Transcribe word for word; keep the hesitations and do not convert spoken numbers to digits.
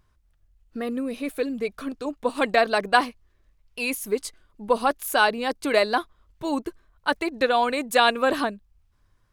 ਮੈਨੂੰ ਇਹ ਫ਼ਿਲਮ ਦੇਖਣ ਤੋਂ ਬਹੁਤ ਡਰ ਲੱਗਦਾ ਹੈ। ਇਸ ਵਿੱਚ ਬਹੁਤ ਸਾਰੀਆਂ ਚੁੜੈਲਾਂ, ਭੂਤ ਅਤੇ ਡਰਾਉਣੇ ਜਾਨਵਰ ਹਨ।